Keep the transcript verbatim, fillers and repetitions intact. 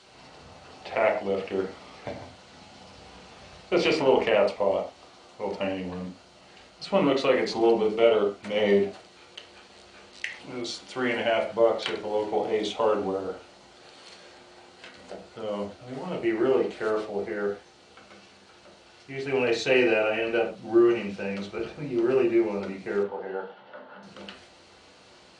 tack lifter. It's just a little cat's paw, little tiny one. This one looks like it's a little bit better made. It was three and a half bucks at the local Ace Hardware. So we want to be really careful here. Usually when I say that I end up ruining things, but you really do want to be careful here.